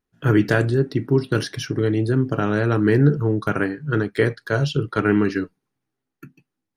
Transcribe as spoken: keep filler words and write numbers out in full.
Habitatge tipus dels que s'organitzen paral·lelament a un carrer, en aquest cas el carrer Major.